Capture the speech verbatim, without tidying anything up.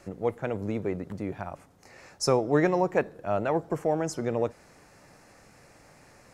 what kind of leeway do you have? So we're going to look at uh, network performance. We're going to look